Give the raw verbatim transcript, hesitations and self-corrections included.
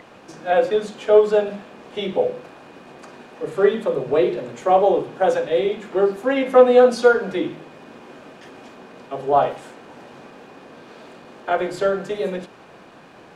as his chosen people. We're freed from the weight and the trouble of the present age. We're freed from the uncertainty of life. Having certainty in the